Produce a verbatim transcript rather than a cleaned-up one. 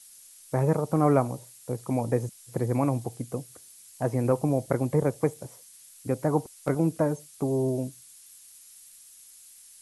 Pues hace rato no hablamos, entonces como desestresémonos un poquito, haciendo como preguntas y respuestas. Yo te hago preguntas, tú